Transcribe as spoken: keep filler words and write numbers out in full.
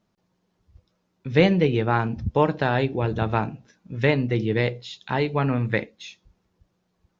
Vent de llevant porta aigua al davant; vent de llebeig, aigua no en veig.